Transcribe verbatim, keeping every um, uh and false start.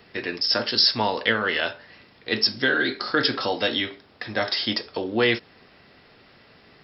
it in such a small area, it's very critical that you conduct heat away